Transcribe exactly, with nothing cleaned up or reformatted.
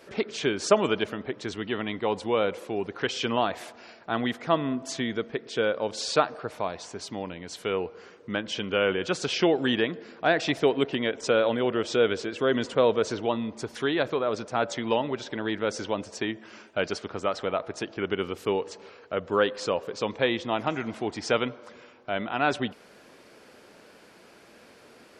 pictures, some of the different pictures we're given in God's Word for the Christian life. And we've come to the picture of sacrifice this morning, as Phil mentioned earlier. Just a short reading. I actually thought, looking at uh, on the order of service, it's Romans twelve, verses one to three. I thought that was a tad too long. We're just going to read verses one to two, uh, just because that's where that particular bit of the thought uh, breaks off. It's on page nine forty-seven. Um, and as we...